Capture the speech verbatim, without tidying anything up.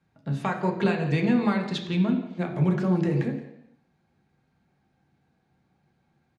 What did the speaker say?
Vaak ook kleine dingen, maar dat is prima. Ja, waar moet ik dan aan denken?